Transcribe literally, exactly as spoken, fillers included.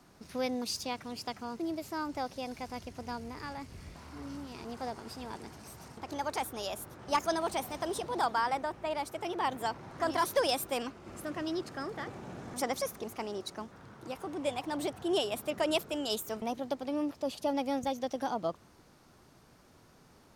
płynność jakąś taką. Niby są te okienka takie podobne, ale nie, nie podoba mi się, nieładne to jest. Taki nowoczesny jest. Jako nowoczesny to mi się podoba, ale do tej reszty to nie bardzo. Kontrastuje z tym. Z tą kamieniczką, tak? Przede wszystkim z kamieniczką. Jako budynek, no brzydki nie jest, tylko nie w tym miejscu. Najprawdopodobniej ktoś chciał nawiązać do tego obok.